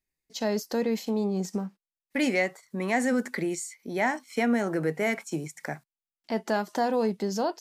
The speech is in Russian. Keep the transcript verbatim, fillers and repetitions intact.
изучаю историю феминизма. Привет, меня зовут Крис, я фема-ЛГБТ-активистка. Это второй эпизод